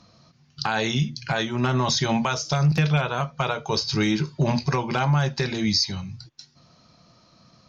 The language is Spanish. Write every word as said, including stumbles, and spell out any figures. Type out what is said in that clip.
Ahí hay una noción bastante rara para construir un programa de televisión.